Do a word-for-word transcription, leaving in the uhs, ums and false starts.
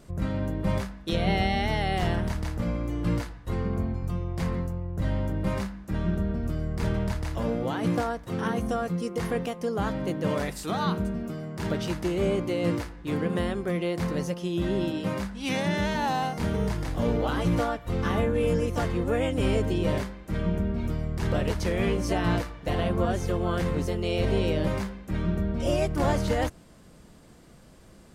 Yeah. Oh, I thought, I thought you'd forget to lock the door. It's locked. But you didn't. You remembered it was a key. Yeah. Oh, I thought, I really thought you were an idiot. But it turns out that I was the one who's an idiot. It was just